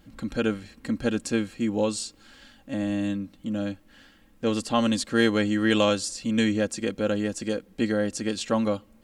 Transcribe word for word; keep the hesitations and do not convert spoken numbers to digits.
competitive competitive he was. And, you know, there was a time in his career where he realised he knew he had to get better, he had to get bigger, he had to get stronger.